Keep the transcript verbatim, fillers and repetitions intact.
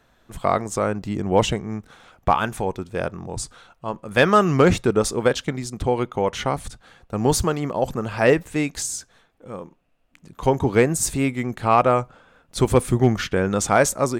Fragen sein, die in Washington beantwortet werden muss. Ähm, wenn man möchte, dass Ovechkin diesen Torrekord schafft, dann muss man ihm auch einen halbwegs äh, konkurrenzfähigen Kader zur Verfügung stellen. Das heißt also,